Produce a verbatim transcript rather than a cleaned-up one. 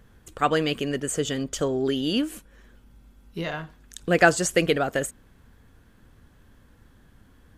probably making the decision to leave. Yeah. Like, I was just thinking about this.